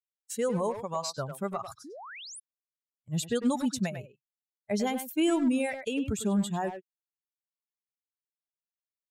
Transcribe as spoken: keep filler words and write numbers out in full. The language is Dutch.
veel hoger was dan verwacht. En er speelt nog iets mee. Er zijn veel meer eenpersoonshuishoudens